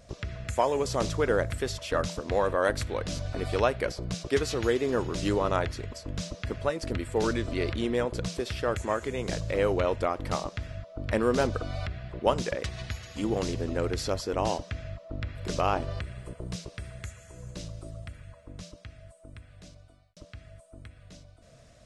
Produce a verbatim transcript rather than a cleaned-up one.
Follow us on Twitter at FistShark for more of our exploits, and if you like us, give us a rating or review on iTunes. Complaints can be forwarded via email to fistsharkmarketing at A O L dot com. And remember, one day, you won't even notice us at all. Goodbye.